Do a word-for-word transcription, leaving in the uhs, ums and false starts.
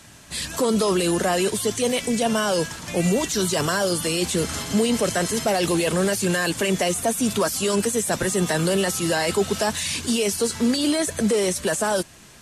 Con W Radio usted tiene un llamado, o muchos llamados de hecho, muy importantes para el gobierno nacional frente a esta situación que se está presentando en la ciudad de Cúcuta y estos miles de desplazados.